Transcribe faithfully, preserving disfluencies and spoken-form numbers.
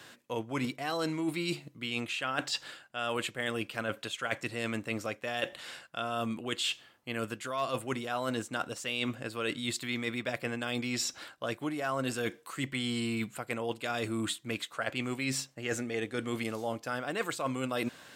a Woody Allen movie being shot, uh, which apparently kind of distracted him and things like that, um, which... You know, the draw of Woody Allen is not the same as what it used to be maybe back in the nineties. Like, Woody Allen is a creepy fucking old guy who makes crappy movies. He hasn't made a good movie in a long time. I never saw Moonlight.